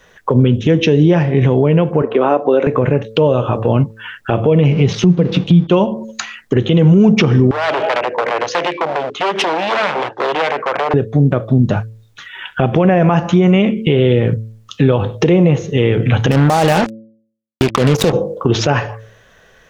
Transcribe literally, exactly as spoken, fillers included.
Con veintiocho días es lo bueno porque vas a poder recorrer todo Japón. Japón es súper chiquito, pero tiene muchos lugares para recorrer. O sea que con veintiocho días las podría recorrer de punta a punta. Japón además tiene eh, los trenes, eh, los tren bala, y con eso cruzás